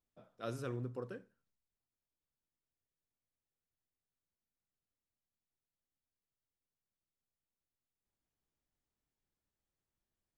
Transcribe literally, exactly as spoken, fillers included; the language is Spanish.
¿Haces algún deporte?